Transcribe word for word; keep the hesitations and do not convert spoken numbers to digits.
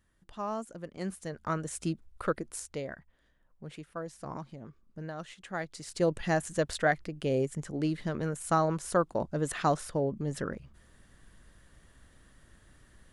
Pause of an instant on the steep, crooked stair when she first saw him, but now she tried to steal past his abstracted gaze and to leave him in the solemn circle of his household misery.